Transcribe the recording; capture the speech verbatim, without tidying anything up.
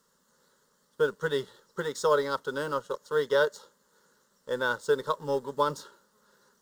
It's been a pretty pretty exciting afternoon. I've shot three goats and uh, seen a couple more good ones.